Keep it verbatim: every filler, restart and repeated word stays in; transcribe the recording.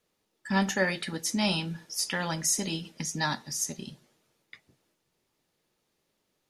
Contrary to its name, Sterling City is not a city.